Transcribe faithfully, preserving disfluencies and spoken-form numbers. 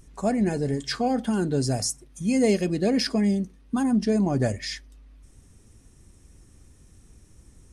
کاری نداره، چهار تا اندازه است، یه دقیقه بیدارش کنین، منم جای مادرش.